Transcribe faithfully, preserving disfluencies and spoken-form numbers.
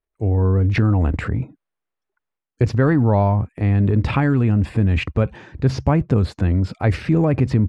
or a journal entry. It's very raw and entirely unfinished, but despite those things, I feel like it's